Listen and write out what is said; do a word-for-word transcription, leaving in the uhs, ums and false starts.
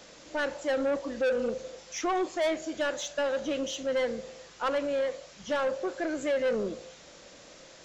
партиянын өкүлдөрүнүн чоң саясий жарыштагы жеңиши менен ал эми жалпы кыргыз элинин